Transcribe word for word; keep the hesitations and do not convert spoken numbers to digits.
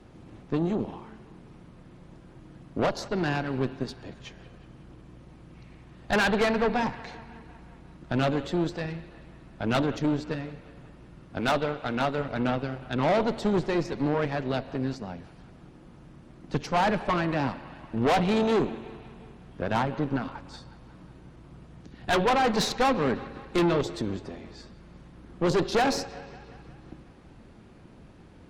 than you are. What's the matter with this picture? And I began to go back. Another Tuesday, another Tuesday, another, another, another, and all the Tuesdays that Maury had left in his life, to try to find out what he knew that I did not. And what I discovered in those Tuesdays was that just